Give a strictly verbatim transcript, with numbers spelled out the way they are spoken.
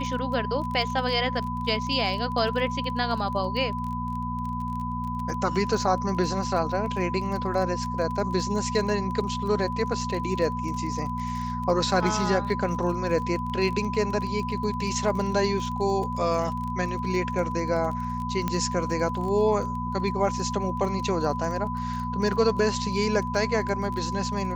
शुरू कर दो, पैसा वगैरह तब जैसे ही आएगा। कॉर्पोरेट से कितना कमा पाओगे? तभी तो साथ में बिजनेस डाल रहा है। ट्रेडिंग में थोड़ा रिस्क रहता है, बिजनेस के अंदर इनकम स्लो रहती है पर स्टेडी रहती है चीजें, और वो सारी चीजें हाँ आपके कंट्रोल में रहती है। ट्रेडिंग के अंदर ये कि कोई तीसरा बंदा ही उसको मैनिपुलेट कर देगा, चेंजेस कर देगा, तो वो कभी कभार सिस्टम ऊपर नीचे हो जाता है मेरा। तो मेरे को तो बेस्ट यही लगता है कि अगर मैं बिजनेस में